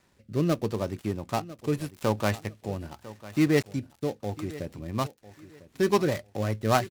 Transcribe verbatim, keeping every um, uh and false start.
どんなことができるのか少しずつ紹介していくコーナー、キューベースティップスをお送りしたいと思います。ということで、お相手は